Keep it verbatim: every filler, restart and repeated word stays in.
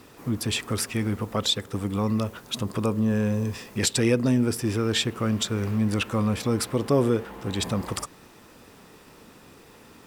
ulicę Sikorskiego i popatrzcie, jak to wygląda. Zresztą podobnie jeszcze jedna inwestycja też się kończy, międzyszkolny ośrodek sportowy, to gdzieś tam pod